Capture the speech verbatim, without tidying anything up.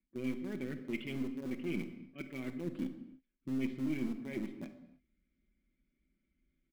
Going further, they came before the king, Utgard Loki, whom they saluted with great respect.